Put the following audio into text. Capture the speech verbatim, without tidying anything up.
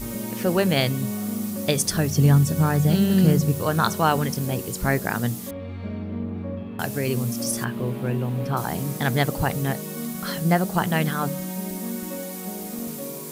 for women, it's totally unsurprising mm. because we've got, and that's why I wanted to make this programme, and I've really wanted to tackle for a long time, and I've never quite know, I've never quite known how